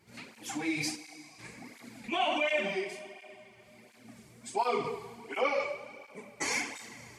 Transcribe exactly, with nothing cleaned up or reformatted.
Squeeze. Come on, Webb. Explode. Get up.